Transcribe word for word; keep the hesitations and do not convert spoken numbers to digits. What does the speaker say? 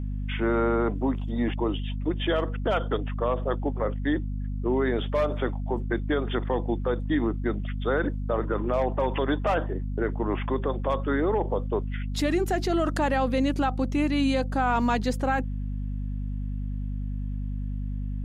și buchii și Constituția ar putea, pentru că asta cum ar fi o instanță cu competențe facultative pentru țări, dar de înaltă autoritate, recunoscută în toată Europa, totuși. Cerința celor care au venit la putere e ca magistrat